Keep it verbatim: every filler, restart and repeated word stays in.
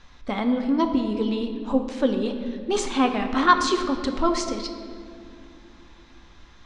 Then, looking up eagerly, hopefully, "Miss Heger, perhaps you forgot to post it."